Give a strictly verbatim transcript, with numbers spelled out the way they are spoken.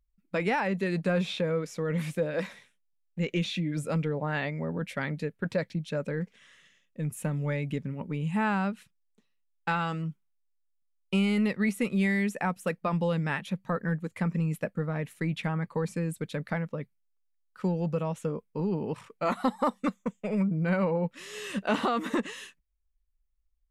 but yeah, it, it does show sort of the the issues underlying where we're trying to protect each other in some way, given what we have. Um, in recent years, apps like Bumble and Match have partnered with companies that provide free trauma courses, which I'm kind of like, cool, but also, ooh, um, oh no. Um,